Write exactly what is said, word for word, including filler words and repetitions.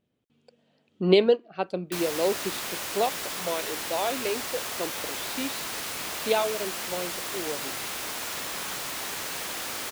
Nimmen hat in biologyske klok mei in deilingte fan presiis fjouwerentweintich oeren.